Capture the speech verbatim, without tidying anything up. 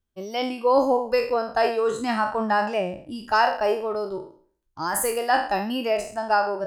ಎಲ್ಲೆಲ್ಲಿಗೋ ಹೋಗ್ಬೇಕು ಅಂತ ಯೋಜನೆ ಹಾಕೊಂಡಾಗ್ಲೇ ಈ ಕಾರ್ ಕೈಗೊಡೋದು. ಆಸೆಗೆಲ್ಲ ತಣ್ಣೀರ್ ಎರಚ್ದಂಗ್ ಆಗೋಗತ್ತೆ.